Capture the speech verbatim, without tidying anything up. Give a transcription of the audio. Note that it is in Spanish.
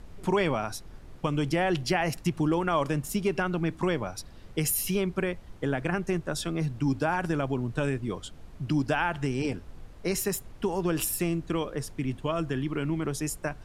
pruebas, cuando ya él ya estipuló una orden, sigue dándome pruebas. Es siempre, la gran tentación es dudar de la voluntad de Dios, dudar de Él. Ese es todo el centro espiritual del libro de Números, esta